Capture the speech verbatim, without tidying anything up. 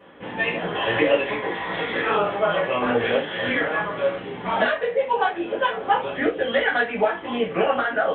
Maybe other people. Not the people might be, it's not supposed to do to me. I might be watching me blowing my nose.